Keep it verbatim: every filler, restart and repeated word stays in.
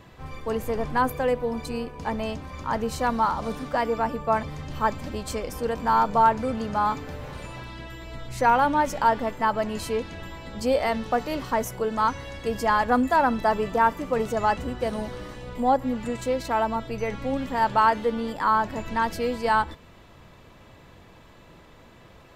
પોલીસે ઘટના સ્થળે પહોંચી અને આ દિશામાં વધુ કાર્યવાહી પણ હાથ ધરી છે। સુરતના બારડોલીમાં શાળામાં જ આ ઘટના બની છે, જે એમ પટેલ હાઈસ્કૂલમાં કે જ્યાં રમતા રમતા વિદ્યાર્થી પડી જવાથી તેનું મોત નીપજ્યું છે। શાળામાં પીરિયડ પૂર્ણ થયા બાદની આ ઘટના છે, જ્યાં